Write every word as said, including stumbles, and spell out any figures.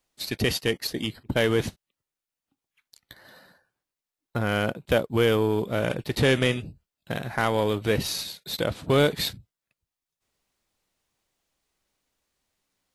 statistics that you can play with uh, that will uh, determine uh, how all of this stuff works.